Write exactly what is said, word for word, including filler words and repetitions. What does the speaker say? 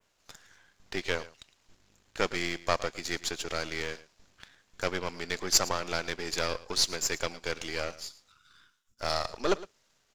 ठीक है। कभी पापा की जेब से चुरा लिए, कभी मम्मी ने कोई सामान लाने भेजा उसमें से कम कर लिया। आ, मतलब